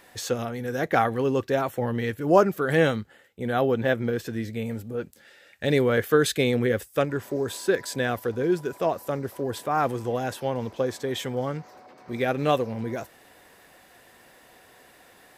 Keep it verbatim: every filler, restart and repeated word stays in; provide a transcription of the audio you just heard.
So, you know, that guy really looked out for me. If it wasn't for him, you know, I wouldn't have most of these games. But anyway, first game, we have Thunder Force six. Now, for those that thought Thunder Force five was the last one on the PlayStation one, we got another one. We got